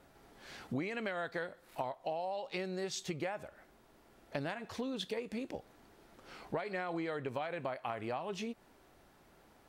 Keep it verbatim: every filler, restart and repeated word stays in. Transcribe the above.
We in America are all in this together, and that includes gay people. Right now, we are divided by ideology,